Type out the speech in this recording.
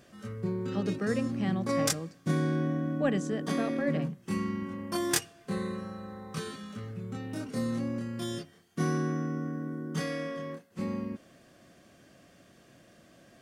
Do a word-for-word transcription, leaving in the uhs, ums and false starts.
held a birding panel titled, "What is it about birding?"